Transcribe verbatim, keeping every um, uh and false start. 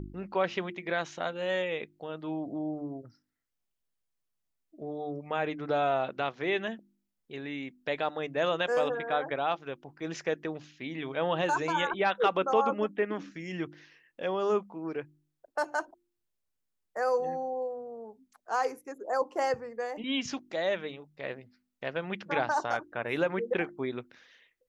Um que eu achei muito engraçado é quando o, o marido da, da V, né? Ele pega a mãe dela, né, pra ela ficar Aham. grávida, porque eles querem ter um filho. É uma resenha e acaba todo Nossa, mundo tendo um filho. É uma loucura. é o. Ai, esqueci. É o Kevin, né? Isso, o Kevin, o Kevin. Kevin é muito engraçado, cara. Ele é muito tranquilo.